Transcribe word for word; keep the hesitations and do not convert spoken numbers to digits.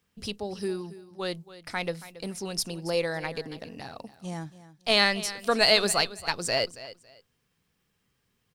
people who would kind of influence me later and I didn't even know. Yeah. And from that, it was like, that was it.